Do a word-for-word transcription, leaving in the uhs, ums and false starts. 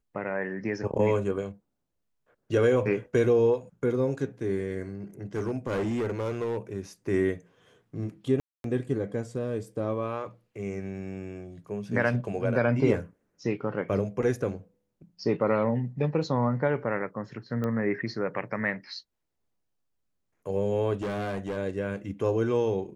para el diez de Oh, junio. ya veo. Ya veo, Sí, pero perdón que te mm, interrumpa ahí, hermano. Este, mm, quiero entender que la casa estaba en, ¿cómo se dice? Garan- Como garantía. garantía Sí, para correcto. un préstamo. Sí, para un, de un préstamo bancario para la construcción de un edificio de apartamentos. Oh, ya, ya, ya. ¿Y tu abuelo